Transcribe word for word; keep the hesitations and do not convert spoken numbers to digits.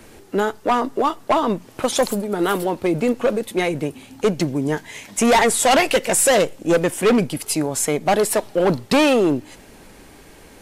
na wa wa wa person bi ma na mo pa edin kra betumi ayede edibunya ti ya nsore keke se ye be frame gift yo say but it's ordained